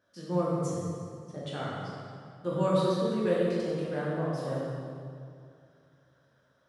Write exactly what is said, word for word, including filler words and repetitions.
"Missus Morgeson," said Charles, "the horses will be ready to take you round Rosville."